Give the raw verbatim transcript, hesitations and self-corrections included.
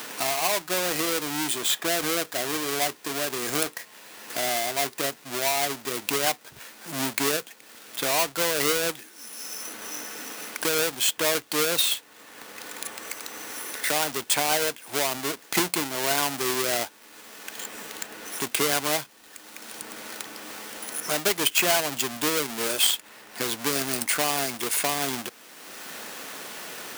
Uh, I'll go ahead and use a scud hook. I really like the way they hook. Uh, I like that wide uh, gap you get. So I'll go ahead, go ahead and start this. Trying to tie it while I'm peeking around the uh, the camera. My biggest challenge in doing this has been in trying to find